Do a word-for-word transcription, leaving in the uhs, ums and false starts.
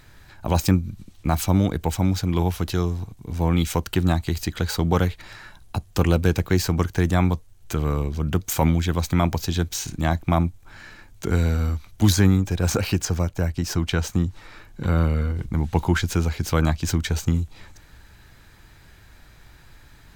A vlastně na FAMu i po FAMu jsem dlouho fotil volné fotky v nějakých cyklech, souborech a tohle by je takový soubor, který dělám od, od dob FAMu, že vlastně mám pocit, že nějak mám t, puzení teda zachycovat nějaký současný nebo pokoušet se zachycovat nějaký současný